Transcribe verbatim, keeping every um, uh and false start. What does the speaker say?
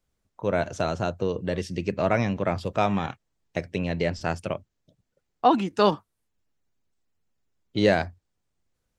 kurang salah satu dari sedikit orang yang kurang suka sama aktingnya Dian Sastro. Oh gitu. Iya.